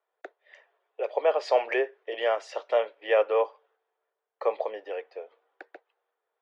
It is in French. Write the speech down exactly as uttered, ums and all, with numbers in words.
La première assemblée élit un certain Viardot comme premier directeur.